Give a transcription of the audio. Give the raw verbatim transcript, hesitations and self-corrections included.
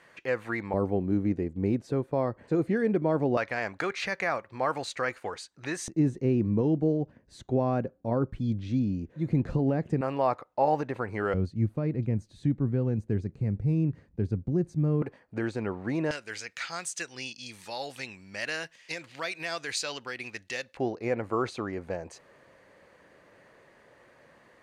every Marvel movie they've made so far. So if you're into Marvel like I am, go check out Marvel Strike Force. This is a mobile squad R P G. You can collect and unlock all the different heroes. You fight against supervillains. There's a campaign, there's a blitz mode, there's an arena, there's a constantly evolving meta, and right now they're celebrating the Deadpool anniversary event.